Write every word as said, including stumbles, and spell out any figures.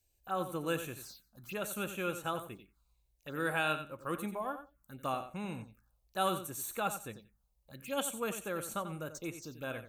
That was delicious. I just wish it was healthy. Have you ever had a protein bar and thought, hmm, that was disgusting. I just wish there was something that tasted better.